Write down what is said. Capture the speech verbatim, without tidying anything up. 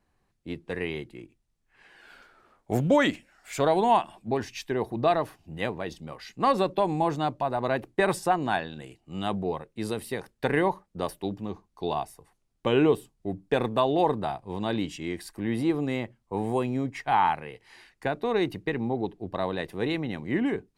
И третий. В бой все равно больше четырех ударов не возьмешь. Но зато можно подобрать персональный набор изо всех трех доступных классов. Плюс у Пердалорда в наличии эксклюзивные вонючары, которые теперь могут управлять временем или